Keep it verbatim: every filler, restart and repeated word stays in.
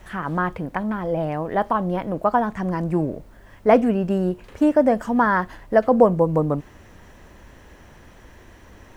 ค่ะมาถึงตั้งนานแล้วแล้วตอนนี้หนูก็กำลังทำงานอยู่และอยู่ดีๆพี่ก็เดินเข้ามาแล้วก็บ่นบ่นบ่นบ่น